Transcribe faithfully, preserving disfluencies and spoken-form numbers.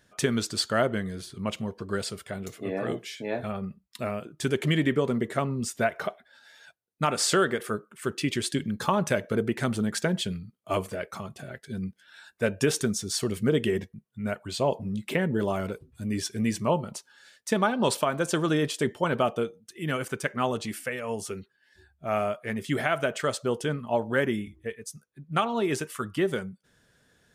Tim is describing is a much more progressive kind of yeah, approach yeah. Um, uh, to the community building becomes that co- not a surrogate for, for teacher-student contact, but it becomes an extension of that contact. And that distance is sort of mitigated in that result. And you can rely on it in these, in these moments. Tim, I almost find that's a really interesting point about the, you know, if the technology fails and, uh, and if you have that trust built in already, it's not only is it forgiven,